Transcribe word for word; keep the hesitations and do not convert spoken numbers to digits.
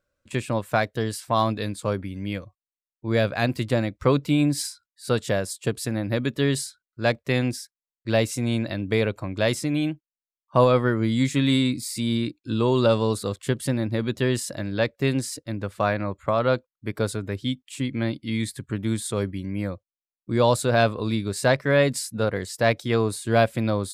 nutritional factors found in soybean meal. We have antigenic proteins such as trypsin inhibitors, lectins, glycine, and beta-conglycine. However, we usually see low levels of trypsin inhibitors and lectins in the final product because of the heat treatment used to produce soybean meal. We also have oligosaccharides that are stachyose, raffinose,